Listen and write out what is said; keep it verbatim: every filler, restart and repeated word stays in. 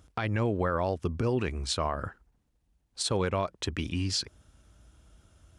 I know where all the buildings are, so it ought to be easy.